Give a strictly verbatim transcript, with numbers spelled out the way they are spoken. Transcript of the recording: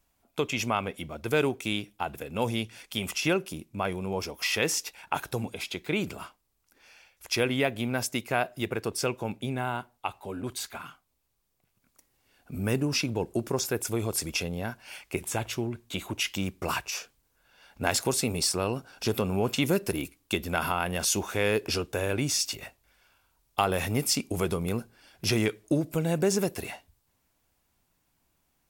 Totiž máme iba dve ruky a dve nohy, kým včielky majú nôžok šesť a k tomu ešte krídla. Včelia gymnastika je preto celkom iná ako ľudská. Medúšik bol uprostred svojho cvičenia, keď začul tichučký plač. Najskôr si myslel, že to nôti vetrík, keď naháňa suché, žlté lístie. Ale hneď si uvedomil, že je úplné bezvetrie.